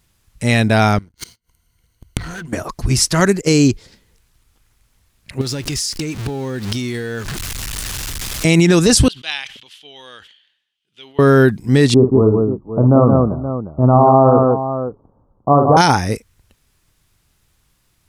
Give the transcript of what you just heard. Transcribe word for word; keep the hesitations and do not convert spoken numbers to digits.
And um, Herd Milk. We started a... It was like a skateboard gear. And, you know, this was back before the word midget was a no, no, no, no. And our, our guy